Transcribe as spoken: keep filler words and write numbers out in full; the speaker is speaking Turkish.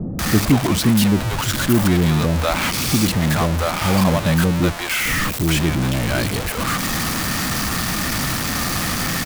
dokuz Ekim bin dokuz yüz kırk bir yılında Filipin'de Havana'da bir uydu dünyaya geliyor.